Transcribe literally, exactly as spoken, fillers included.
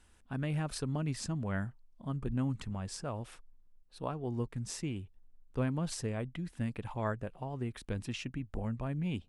I may have some money somewhere, unbeknown to myself, so I will look and see, though I must say I do think it hard that all the expenses should be borne by me.